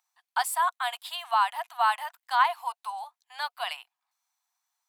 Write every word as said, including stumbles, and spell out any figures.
असा आणखी वाढत वाढत काय होतो न कळे.